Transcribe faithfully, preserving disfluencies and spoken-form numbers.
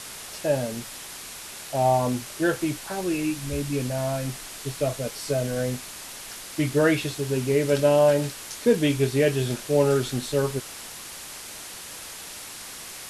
ten. Um, Griffey, probably eight, maybe a nine, just off that centering. Be gracious if they gave a nine. Could be because the edges and corners and surface